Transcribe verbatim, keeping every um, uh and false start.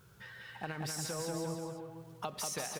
And I'm, and I'm so, so upset, upset